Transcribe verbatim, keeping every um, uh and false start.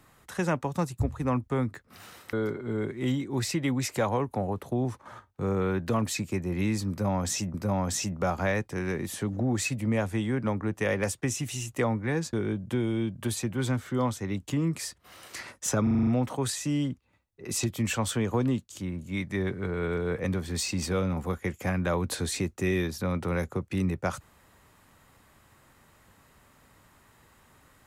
très importantes, y compris dans le punk. Euh, euh, et aussi Lewis Carroll qu'on retrouve euh, dans le psychédélisme, dans, dans Syd Barrett, euh, ce goût aussi du merveilleux de l'Angleterre. Et la spécificité anglaise euh, de, de ces deux influences et les Kinks, ça montre aussi... C'est une chanson ironique qui guide euh, End of the Season. On voit quelqu'un de la haute société dont, dont la copine est partie.